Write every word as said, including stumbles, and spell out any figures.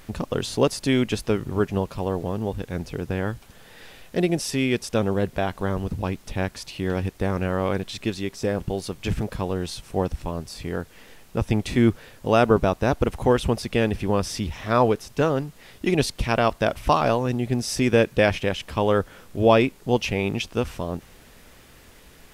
colors. So let's do just the original color one. We'll hit enter there. And you can see it's done a red background with white text here. I hit down arrow and it just gives you examples of different colors for the fonts here. Nothing too elaborate about that, but of course, once again, if you want to see how it's done, you can just cut out that file and you can see that dash dash color white will change the font